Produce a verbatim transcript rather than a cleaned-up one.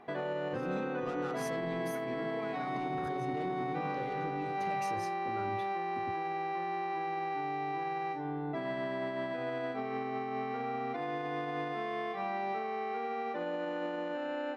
Sie war nach Sandys, dem Präsidenten der Republik Texas, benannt.